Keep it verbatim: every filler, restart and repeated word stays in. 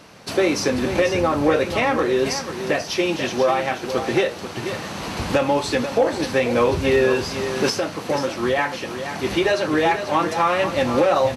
face, and depending on where the camera is, that changes where I have to put the hit. The most important thing, though, is the stunt performer's reaction. If he doesn't react on time and well,